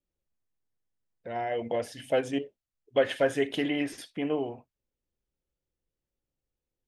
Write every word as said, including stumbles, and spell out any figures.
Ah, eu gosto de fazer gosto de fazer aquele supino